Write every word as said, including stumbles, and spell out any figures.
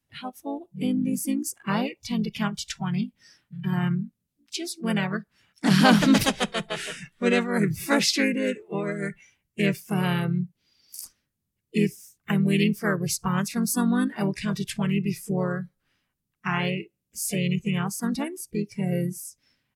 helpful in these things. I tend to count to twenty, um, just whenever. Um, whenever I'm frustrated, or if um, if I'm waiting for a response from someone, I will count to twenty before I say anything else sometimes, because